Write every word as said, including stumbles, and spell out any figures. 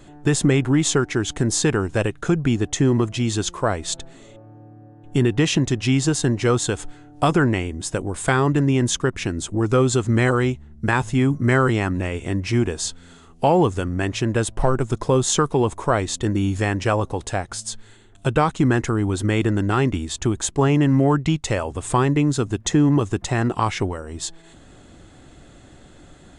This made researchers consider that it could be the tomb of Jesus Christ. In addition to Jesus and Joseph, other names that were found in the inscriptions were those of Mary, Matthew, Mariamne, and Judas, all of them mentioned as part of the close circle of Christ in the evangelical texts. A documentary was made in the nineties to explain in more detail the findings of the Tomb of the Ten Ossuaries.